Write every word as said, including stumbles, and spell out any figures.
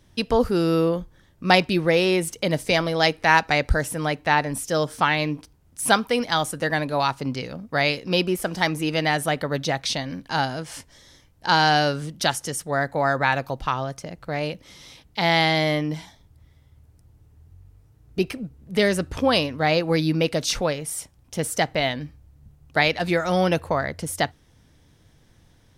People who might be raised in a family like that by a person like that and still find something else that they're going to go off and do, right? Maybe sometimes even as like a rejection of of justice work or a radical politic, right? And bec- there's a point, right, where you make a choice to step in, right, of your own accord to step